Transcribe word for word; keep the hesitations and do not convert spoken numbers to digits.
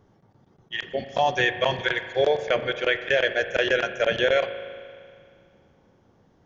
Il comprend des bandes velcro, fermeture éclair et matériel intérieur.